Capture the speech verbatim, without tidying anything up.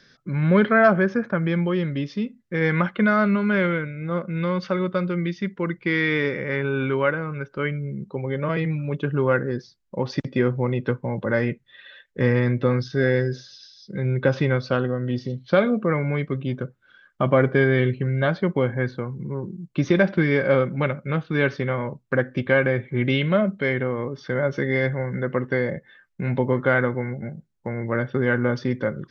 Muy raras veces también voy en bici. Eh, más que nada no me no, no salgo tanto en bici porque el lugar en donde estoy como que no hay muchos lugares o sitios bonitos como para ir. Eh, entonces en- casi no salgo en bici. Salgo pero muy poquito. Aparte del gimnasio, pues eso. Mm, Quisiera estudiar, eh, bueno, no estudiar, sino practicar esgrima, pero se me hace que es un deporte un poco caro como, como para estudiarlo así, tal